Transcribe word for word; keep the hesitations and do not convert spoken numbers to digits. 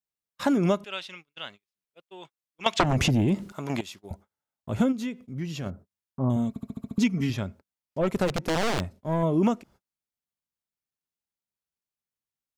한 음악들 하시는 분들 아니겠습니까? 또 음악 전문 피디 한 분 계시고 어, 현직 뮤지션, 어, 현직 뮤지션 어, 이렇게 다 있기 때문에 어, 음악